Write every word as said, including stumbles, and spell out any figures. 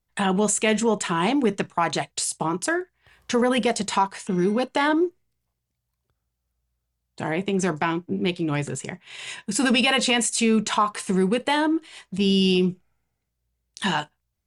uh, we'll schedule time with the project sponsor to really get to talk through with them. Sorry, things are bound, making noises here. So that we get a chance to talk through with them the uh,